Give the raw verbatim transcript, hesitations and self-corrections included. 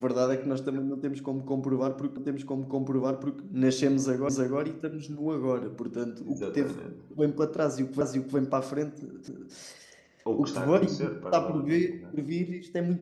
A verdade é que nós também não temos como comprovar porque não temos como comprovar porque nascemos agora, agora e estamos no agora. Portanto, o que teve vem para trás e o que faz e o que vem para a frente, ou o que está, o que está, a, está por, vir, por vir, isto é muito